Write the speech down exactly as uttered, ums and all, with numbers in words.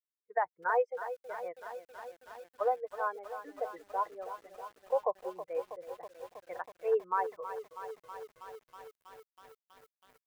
Hyvät naiset ja herrat, olemme saaneet yllätystarjouksen koko kiinteistöstä herra Stein Michael.